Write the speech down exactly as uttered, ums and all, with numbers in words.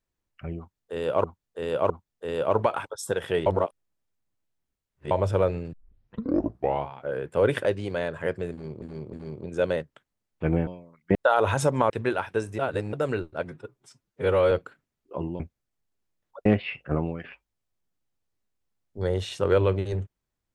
ايوه. آه، أربع آه، أربع آه، أربع أحداث تاريخية، أربع مثلا أربع آه، تواريخ قديمة، يعني حاجات من من من زمان. تمام. اه انت على حسب ما اعتبر الأحداث دي، لا، لأن ده من الأجدد. إيه رأيك؟ الله. ماشي انا موافق. ماشي، طب يلا بينا.